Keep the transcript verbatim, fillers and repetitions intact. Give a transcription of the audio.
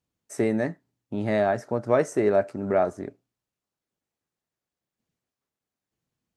Ser, né? Em reais, quanto vai ser lá aqui no Brasil?